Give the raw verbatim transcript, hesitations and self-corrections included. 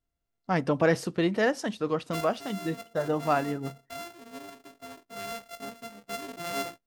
Ah, então parece super interessante. Tô gostando bastante desse Stardew Valley.